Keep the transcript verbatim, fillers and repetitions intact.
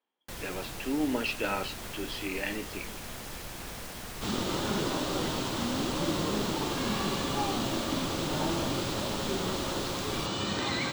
There was too much dust to see anything.